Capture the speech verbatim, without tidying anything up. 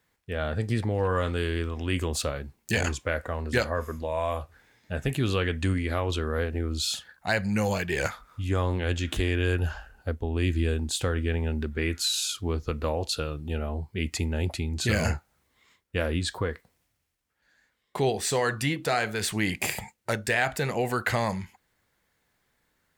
Yeah, I think he's more on the, the legal side. Yeah. His background is yep. at Harvard Law. And I think he was like a Doogie Howser, right? And he was... I have no idea. Young, educated. I believe he had started getting in debates with adults at, you know, eighteen, nineteen. So, yeah, yeah he's quick. Cool. So our deep dive this week, adapt and overcome.